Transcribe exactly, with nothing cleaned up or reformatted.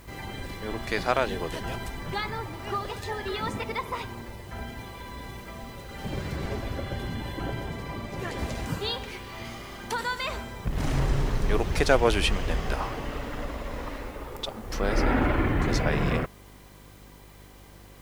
이렇게 사라지거든요. 이렇게 잡아주시면 됩니다. 점프해서 그 사이에